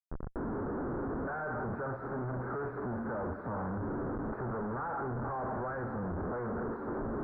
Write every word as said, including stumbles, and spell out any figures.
Add the Justin Furstenfeld song to the Latin Pop Rising playlist.